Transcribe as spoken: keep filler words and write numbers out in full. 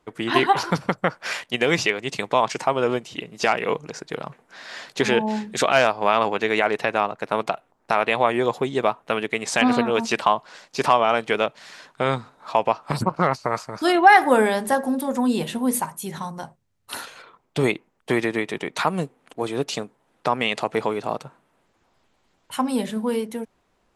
不一定，你能行，你挺棒，是他们的问题，你加油，类似这样。就是哦，你说，哎呀，完了，我这个压力太大了，给他们打打个电话，约个会议吧，他们就给你三十分钟的嗯，鸡汤，鸡汤完了，你觉得，嗯，好吧，所以外国人在工作中也是会撒鸡汤的。对对对对对对，他们我觉得挺当面一套背后一套的。他们也是会就是。